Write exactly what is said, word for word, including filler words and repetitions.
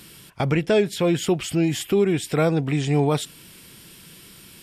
обретают свою собственную историю страны Ближнего Востока.